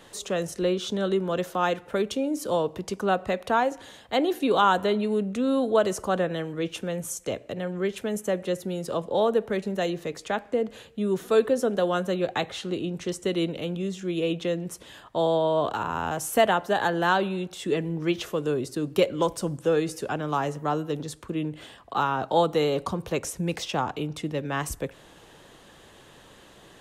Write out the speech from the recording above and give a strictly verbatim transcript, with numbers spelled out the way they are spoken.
translationally modified proteins or particular peptides. And if you are, then you would do what is called an enrichment step. An enrichment step just means of all the proteins that you've extracted, you will focus on the ones that you're actually interested in and use reagents or uh, setups that allow you to enrich for those, to get lots of those to analyze rather than just putting uh, all the complex mixture into the mass spec.